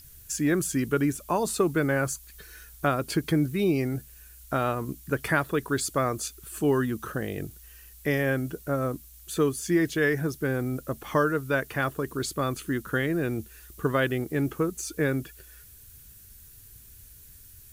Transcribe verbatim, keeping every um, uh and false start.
C M C, but he's also been asked uh, to convene um, the Catholic response for Ukraine. And uh, so C H A has been a part of that Catholic response for Ukraine and providing inputs. And